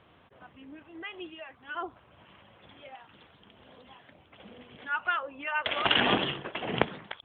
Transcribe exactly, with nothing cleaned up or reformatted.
I've been moving many years now. Yeah. Not about a year ago.